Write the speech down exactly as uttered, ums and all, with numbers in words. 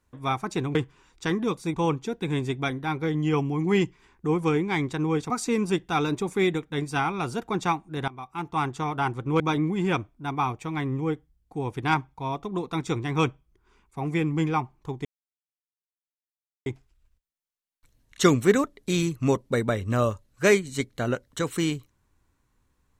và Phát triển nông thôn, tránh được dịch cồn trước tình hình dịch bệnh đang gây nhiều mối nguy đối với ngành chăn nuôi. Vaccine dịch tả lợn châu Phi được đánh giá là rất quan trọng để đảm bảo an toàn cho đàn vật nuôi, bệnh nguy hiểm, đảm bảo cho ngành nuôi của Việt Nam có tốc độ tăng trưởng nhanh hơn. Phóng viên Minh Long thông tin. Chủng virus I một bảy bảy N gây dịch tả lợn châu Phi